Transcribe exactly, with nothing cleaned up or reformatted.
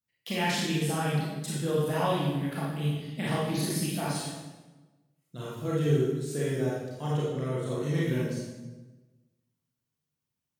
can actually be designed to build value in your company and help you succeed faster. Now, I've heard you say that entrepreneurs or immigrants